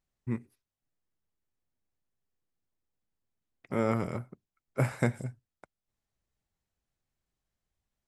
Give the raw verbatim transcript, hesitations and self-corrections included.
Hum. Aham.